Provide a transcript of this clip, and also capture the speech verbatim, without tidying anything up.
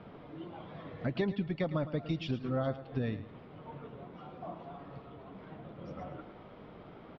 I came to pick up my package that arrived today.